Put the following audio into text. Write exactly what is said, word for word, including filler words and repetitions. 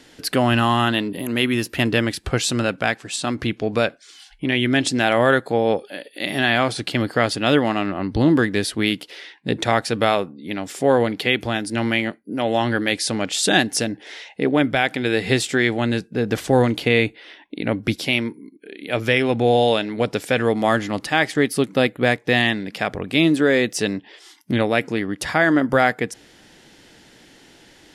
that's going on, and, and maybe this pandemic's pushed some of that back for some people. But, you know, you mentioned that article, and I also came across another one on, on Bloomberg this week that talks about, you know, four oh one k plans no ma- no longer make so much sense. And it went back into the history of when the, the, the four oh one k, you know, became available and what the federal marginal tax rates looked like back then, the capital gains rates, and, you know, likely retirement brackets.